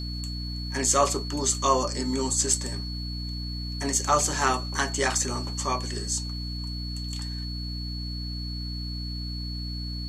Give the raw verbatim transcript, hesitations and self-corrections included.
and it also boosts our immune system, and it also have antioxidant properties.